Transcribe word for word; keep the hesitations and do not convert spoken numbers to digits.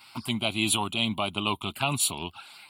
something that is ordained by the local council,